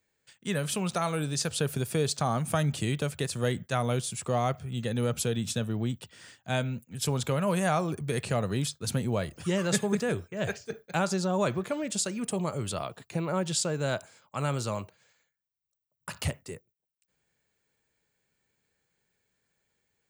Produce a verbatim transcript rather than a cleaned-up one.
You know, if someone's downloaded this episode for the first time, thank you. Don't forget to rate, download, subscribe. You get a new episode each and every week. Um, if someone's going, oh yeah, a bit of Keanu Reeves, let's make you wait. Yeah, that's what we do. Yeah, as is our way. But can we just say, you were talking about Ozark. Can I just say that on Amazon, I kept it.